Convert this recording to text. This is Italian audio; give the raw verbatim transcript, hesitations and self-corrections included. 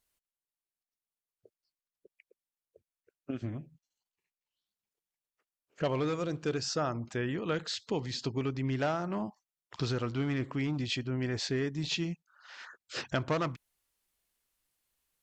Mhm. Cavolo, davvero interessante. Io l'Expo ho visto quello di Milano, cos'era il duemilaquindici-duemilasedici, è un po' una